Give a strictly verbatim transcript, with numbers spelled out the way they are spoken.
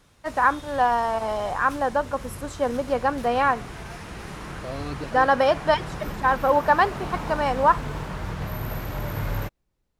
كانت عامله عامله ضجه في السوشيال ميديا جامده يعني. اه دي ده انا حقيقة. بقيت بقيت مش عارفه. وكمان في حاجه كمان واحده